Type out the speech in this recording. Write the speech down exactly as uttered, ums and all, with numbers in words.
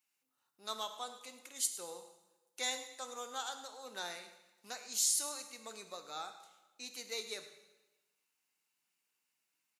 nga mapan ken Kristo ken kang ronaan na unay nga isu iti mangibaga iti dayjay